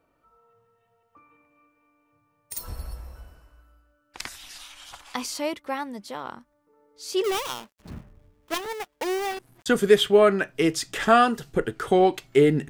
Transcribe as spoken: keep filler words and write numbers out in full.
I showed Gran the jar. She laughed. Gran always... So for this one, it's can't put the cork in